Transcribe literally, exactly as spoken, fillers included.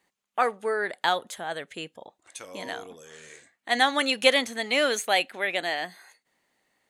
our word out to other people. Totally. You know? And then when you get into the news, like we're going to